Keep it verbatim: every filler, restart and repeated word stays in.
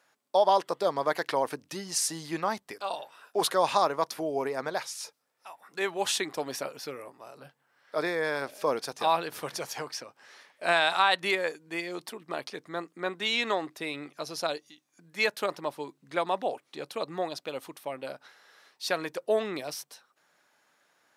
av allt att döma verkar klar för D C United. Ja. Och ska ha harva två år i M L S. Ja, det är Washington vi surrar om, eller? Ja, det förutsätter jag. Ja, det förutsätter jag också. Nej, uh, det, det är otroligt märkligt. Men, men det är ju någonting, alltså så här, det tror jag inte man får glömma bort. Jag tror att många spelare fortfarande känner lite ångest